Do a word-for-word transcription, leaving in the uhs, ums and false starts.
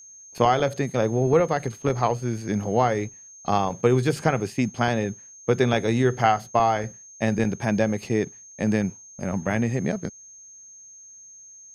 So I left thinking like, well, what if I could flip houses in Hawaii? Um, but it was just kind of a seed planted. But then like a year passed by, and then the pandemic hit, and then you know Brandon hit me up.